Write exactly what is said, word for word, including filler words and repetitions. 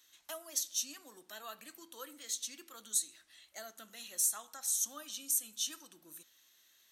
É um estímulo para o agricultor investir e produzir. Ela também ressalta ações de incentivo do governo.